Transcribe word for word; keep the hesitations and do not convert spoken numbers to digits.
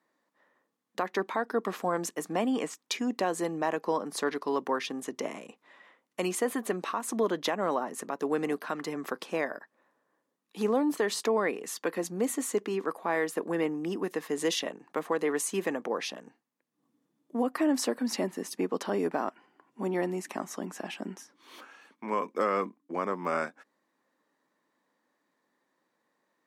Doctor Parker performs as many as two dozen medical and surgical abortions a day, and he says it's impossible to generalize about the women who come to him for care. He learns their stories because Mississippi requires that women meet with a physician before they receive an abortion. What kind of circumstances do people tell you about when you're in these counseling sessions? Well, uh, one of my